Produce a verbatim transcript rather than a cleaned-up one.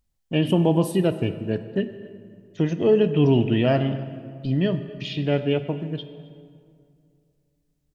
En son babasıyla tehdit etti. Çocuk öyle duruldu. Yani bilmiyorum, bir şeyler de yapabilir.